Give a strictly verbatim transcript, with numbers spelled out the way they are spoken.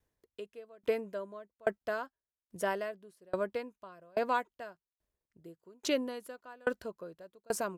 एके वटेन दमट पडटा जाल्यार दुसरे वटेन पारोय वाडटा देखून चेन्नयचो कालोर थकयता तुका सामको.